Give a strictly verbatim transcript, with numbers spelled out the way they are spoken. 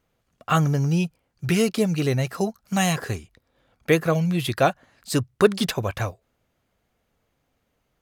आं नोंनि बे गेम गेलेनायखौ नायाखै। बेकग्राउन्ड मिउजिकआ जोबोद गिथाव-बाथाव!